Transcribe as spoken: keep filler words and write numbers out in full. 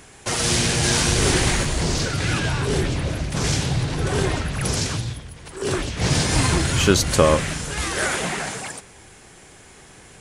It's just tough.